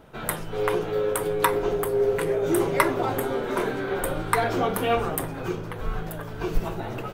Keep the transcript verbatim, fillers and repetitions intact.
Got you on camera.